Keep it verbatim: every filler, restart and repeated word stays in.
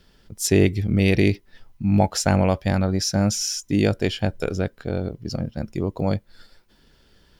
a cég méri max szám alapján a licensz díjat, és hát ezek bizony rendkívül komoly